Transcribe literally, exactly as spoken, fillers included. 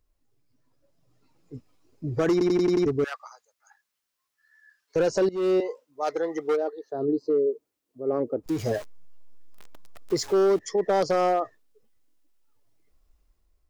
बड़ी बोया कहा जाता है। दरअसल ये बादरंज बोया की फैमिली से बिलोंग करती है। इसको छोटा सा